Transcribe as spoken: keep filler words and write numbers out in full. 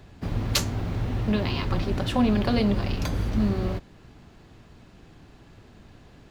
เหนื่อยอะบางทีตอนช่วงนี้มันก็เลยเหนื่อยอืม